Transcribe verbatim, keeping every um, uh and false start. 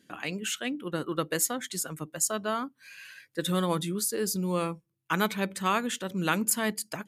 eingeschränkt oder, oder besser, stehst einfach besser da. Der Turnaround Tuesday ist nur anderthalb Tage statt im Langzeit-D A